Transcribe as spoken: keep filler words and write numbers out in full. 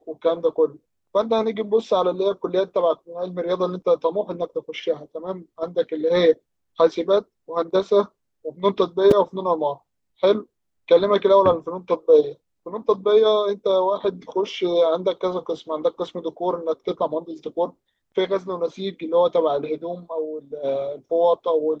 والكلام ده كله. فانت هنيجي نبص على اللي هي الكليات تبع علم الرياضه اللي انت طموح انك تخشها. تمام، عندك اللي هي حاسبات وهندسه وفنون تطبيقيه وفنون عماره. حلو، كلمك الاول عن الفنون التطبيقيه. الفنون التطبيقيه انت واحد تخش، عندك كذا قسم. عندك قسم ديكور انك تطلع مهندس ديكور في غزل ونسيج اللي هو تبع الهدوم او الفوط او